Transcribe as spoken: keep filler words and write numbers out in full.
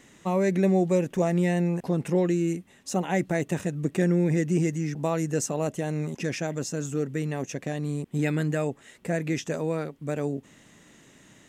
ماوەیەک لەمەوبەر توانیان کۆنتترۆلی سەنعای پایتەخت بکەن و هێدی هێدیش باڵی دەسەڵاتیان کێشا بەسەر زۆربەی ناوچەکانی یەمەندا و کارگەشتە ئەوە بەرە و